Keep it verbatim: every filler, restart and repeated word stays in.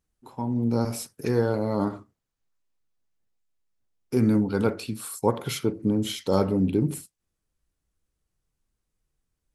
Kommen, dass er in einem relativ fortgeschrittenen Stadium Lymph